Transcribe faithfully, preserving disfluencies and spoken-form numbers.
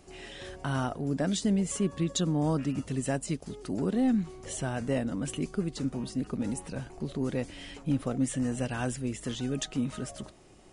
A u današnjoj emisiji pričamo o digitalizaciji kulture sa Dejanom Maslikovićem, pomoćnikom ministra kulture i informisanja za razvoj i istraživačke infrastrukture